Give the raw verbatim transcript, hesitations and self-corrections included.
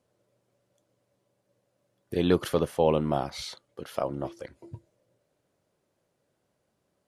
They looked for the fallen mass, but found nothing.